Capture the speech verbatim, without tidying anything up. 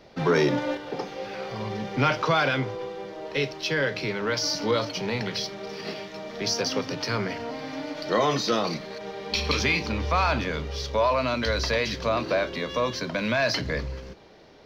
Braid. Um, not quite. I'm eighth Cherokee, and the rest is Welsh and English. At least that's what they tell me. Your own son. Was Ethan found you, squalling under a sage clump after your folks had been massacred.